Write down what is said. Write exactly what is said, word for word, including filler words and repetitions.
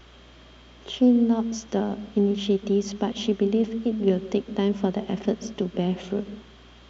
She lauds the initiatives but she believes it will take time for the efforts to bear fruit